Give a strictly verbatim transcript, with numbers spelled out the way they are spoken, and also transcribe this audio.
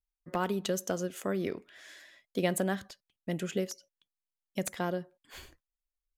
body just does it for you. Die ganze Nacht, wenn du schläfst. Jetzt gerade.